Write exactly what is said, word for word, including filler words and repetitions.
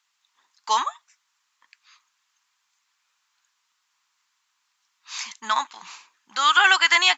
¿Cómo? No, pues, duró lo que tenía